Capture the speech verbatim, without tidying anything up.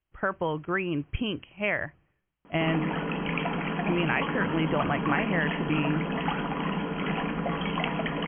purple, green, pink hair. And, I mean, I certainly don't like my hair to be